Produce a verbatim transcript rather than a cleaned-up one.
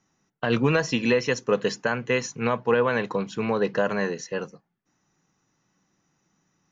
Algunas iglesias protestantes no aprueban el consumo de carne de cerdo.